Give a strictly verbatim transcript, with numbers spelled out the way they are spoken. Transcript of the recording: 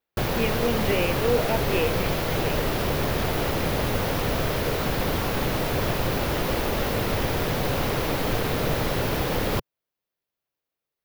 Il Vangelo avviene in silenzio.